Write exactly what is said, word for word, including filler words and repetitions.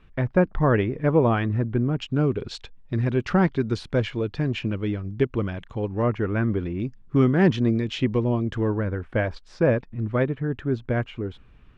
At that party Eveline had been much noticed, and had attracted the special attention of a young diplomat called Roger Lambilly, who, imagining that she belonged to a rather fast set, invited her to his bachelor's.